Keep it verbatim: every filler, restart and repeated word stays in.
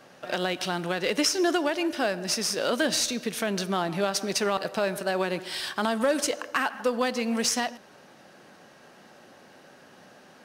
a Lakeland wedding. This is another wedding poem. This is other stupid friends of mine who asked me to write a poem for their wedding, and I wrote it at the wedding reception.